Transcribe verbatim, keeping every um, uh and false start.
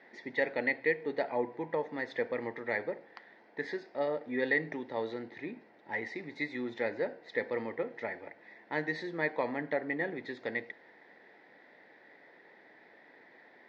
which are connected to the output of my stepper motor driver. This is a U L N two thousand three I C which is used as a stepper motor driver, and this is my common terminal which is connected.